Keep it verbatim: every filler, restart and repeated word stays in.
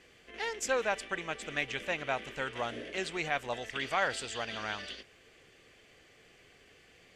And so that's pretty much the major thing about the third run, is we have level three viruses running around.